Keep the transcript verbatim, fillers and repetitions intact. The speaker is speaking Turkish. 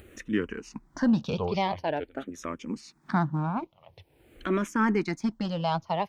etkiliyor diyorsun. Tabii ki etkileyen tarafta. Misacımız. Hı hı. Ama sadece tek belirleyen taraf